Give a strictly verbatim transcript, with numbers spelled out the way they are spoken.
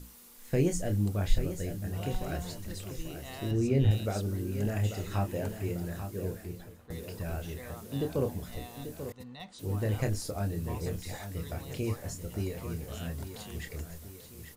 فيسأل مباشرة طيب أنا كيف أعرف؟ وينهج بعض المناهج الخاطئة في أنه يروح يبحث عن الكتاب بطرق مختلفة. ولذلك هذا السؤال اللي يرجع حقيقة، كيف أستطيع أن أعالج مشكلتي؟